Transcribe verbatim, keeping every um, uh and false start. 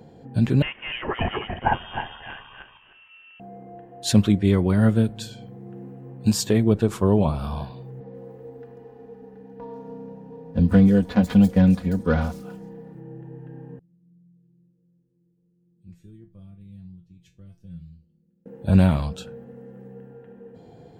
and do not simply be aware of it and stay with it for a while. Then bring your attention again to your breath. And feel your body in with each breath in and out.